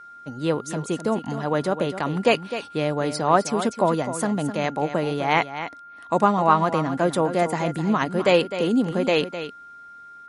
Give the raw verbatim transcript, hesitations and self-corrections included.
要，甚至亦都唔係為咗被感激，而係為咗超出個人生命嘅寶貴嘅嘢。奧巴馬話：我哋能夠做嘅就係緬懷佢哋，紀念佢哋。